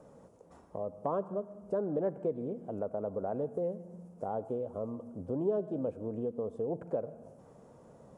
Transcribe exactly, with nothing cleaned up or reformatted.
और पाँच वक्त चंद मिनट के लिए अल्लाह ताला बुला लेते हैं ताकि हम दुनिया की मशगूलियतों से उठकर